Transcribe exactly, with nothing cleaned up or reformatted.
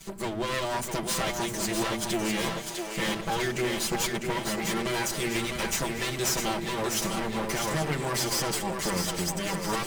go well off the cycling because he loves doing it, and all you're doing is switching the programming, and I'm not asking you to eat a tremendous amount more, just a little more calories. Probably more successful approach because the abrupt